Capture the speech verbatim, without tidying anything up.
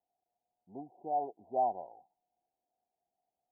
Michel Jarre.